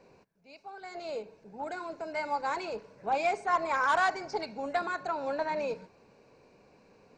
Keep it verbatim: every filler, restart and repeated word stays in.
దీపం లేని గూడె ఉంటుందేమో గాని వైఎస్ఆర్ని ఆరాధించని గుండె మాత్రం ఉండదని